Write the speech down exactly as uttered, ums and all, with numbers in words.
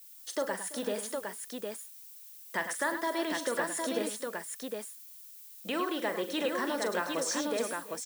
人が好きです。人が好きです。たくさん食べる人が好きです。人が好きです。料理ができる彼女が欲しいです。